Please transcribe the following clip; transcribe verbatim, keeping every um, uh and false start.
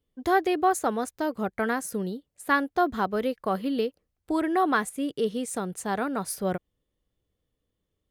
ବୁଦ୍ଧଦେବ ସମସ୍ତ ଘଟଣା ଶୁଣି ଶାନ୍ତ ଭାବରେ କହିଲେ, ପୂର୍ଣ୍ଣମାସୀ ଏହି ସଂସାର ନଶ୍ୱର ।